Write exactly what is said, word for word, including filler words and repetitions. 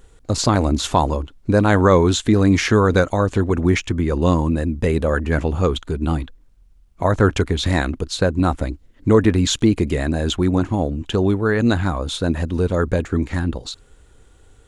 A silence followed. Then I rose, feeling sure that Arthur would wish to be alone, and bade our gentle host good night. Arthur took his hand but said nothing, nor did he speak again as we went home till we were in the house and had lit our bedroom candles.